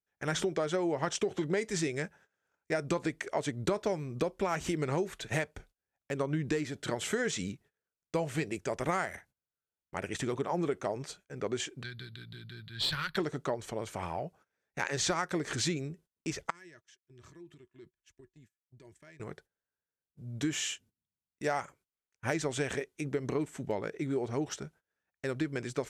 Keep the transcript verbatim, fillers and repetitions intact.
En hij stond daar zo hartstochtelijk mee te zingen. Ja, dat ik, als ik dat dan, dat plaatje in mijn hoofd heb. En dan nu deze transfer zie. Dan vind ik dat raar. Maar er is natuurlijk ook een andere kant. En dat is de, de, de, de, de zakelijke kant van het verhaal. Ja, en zakelijk gezien is Ajax een grotere club sportief dan Feyenoord. Dus ja, hij zal zeggen, ik ben broodvoetballer. Ik wil het hoogste. En op dit moment is dat